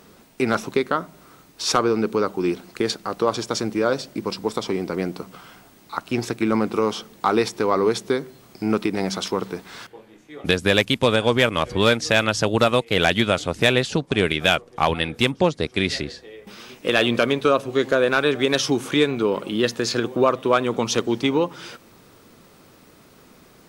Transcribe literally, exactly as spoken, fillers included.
en Azuqueca sabe dónde puede acudir, que es a todas estas entidades y, por supuesto, a su ayuntamiento. A quince kilómetros al este o al oeste no tienen esa suerte. Desde el equipo de gobierno azudense han asegurado que la ayuda social es su prioridad, aun en tiempos de crisis. El Ayuntamiento de Azuqueca de Henares viene sufriendo, y este es el cuarto año consecutivo,